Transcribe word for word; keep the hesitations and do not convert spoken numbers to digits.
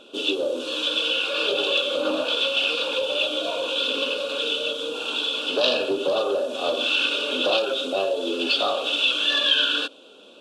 Then the problem of God's man will be solved.